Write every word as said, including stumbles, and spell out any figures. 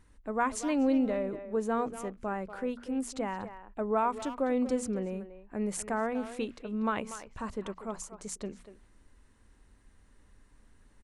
A rattling window was answered by a creaking stair, a rafter groaned dismally, and the scurrying feet of mice pattered across a distant